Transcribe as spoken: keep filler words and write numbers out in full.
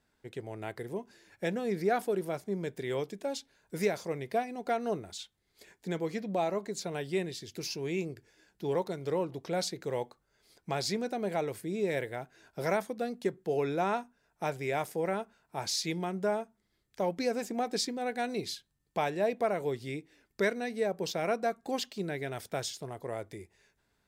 και μονάκριβο, ενώ οι διάφοροι βαθμοί μετριότητας διαχρονικά είναι ο κανόνας. Την εποχή του μπαρόκ και της αναγέννησης, του swing, του rock and roll, του classic rock, μαζί με τα μεγαλοφυή έργα γράφονταν και πολλά αδιάφορα, ασήμαντα, τα οποία δεν θυμάται σήμερα κανείς. Παλιά η παραγωγή πέρναγε από σαράντα κόσκινα για να φτάσει στον ακροατή.